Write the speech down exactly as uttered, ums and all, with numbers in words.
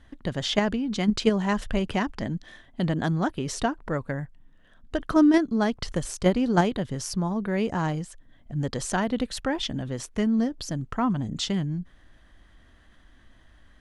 of a shabby, genteel half-pay captain and an unlucky stockbroker. But Clement liked the steady light of his small gray eyes and the decided expression of his thin lips and prominent chin.